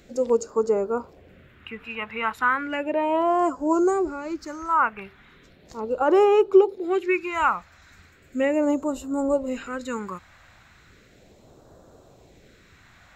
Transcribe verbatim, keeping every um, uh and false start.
तो हो, हो जाएगा क्योंकि अभी आसान लग रहा है। हो ना भाई, चल रहा आगे आगे। अरे एक लोग पहुंच भी गया। मैं अगर नहीं पहुंच पाऊंगा तो भाई हार जाऊंगा।